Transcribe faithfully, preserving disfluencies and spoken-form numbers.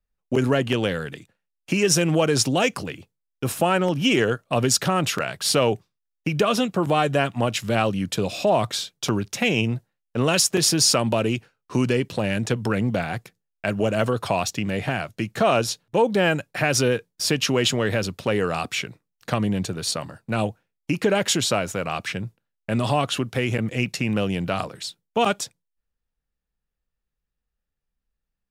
with regularity. He is in what is likely the final year of his contract, so he doesn't provide that much value to the Hawks to retain unless this is somebody who they plan to bring back at whatever cost he may have, because Bogdan has a situation where he has a player option coming into the summer. Now, he could exercise that option, and the Hawks would pay him eighteen million dollars. But